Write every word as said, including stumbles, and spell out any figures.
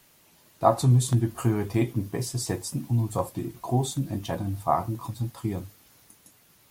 Dazu müssen wir Prioritäten besser setzen und uns auf die großen, entscheidenden Fragen konzentrieren.